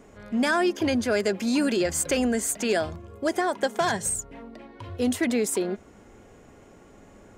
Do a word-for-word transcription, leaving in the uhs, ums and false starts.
Now you can enjoy the beauty of stainless steel without the fuss. Introducing